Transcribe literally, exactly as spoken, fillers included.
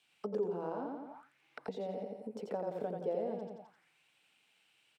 druhá, že čeká ve frontě,